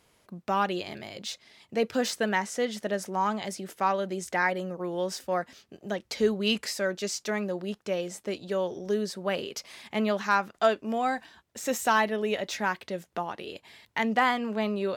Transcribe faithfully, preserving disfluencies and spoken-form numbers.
body image. They push the message that as long as you follow these dieting rules for like two weeks or just during the weekdays, that you'll lose weight and you'll have a more societally attractive body. And then when you